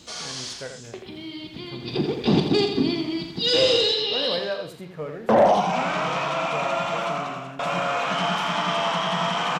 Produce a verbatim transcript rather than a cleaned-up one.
And he's starting to become well, anyway, that was Decoders.